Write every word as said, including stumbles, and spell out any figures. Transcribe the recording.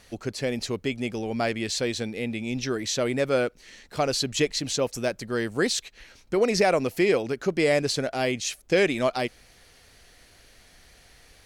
could turn into a big niggle or maybe a season-ending injury. So he never kind of subjects himself to that degree of risk. But when he's out on the field, it could be Anderson at age thirty, not eight.